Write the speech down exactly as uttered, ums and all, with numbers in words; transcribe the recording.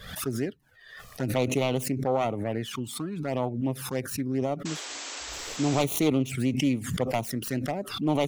fazer. Portanto, vai tirar assim para o ar várias soluções, dar alguma flexibilidade, mas não vai ser um dispositivo para estar sempre sentado, não vai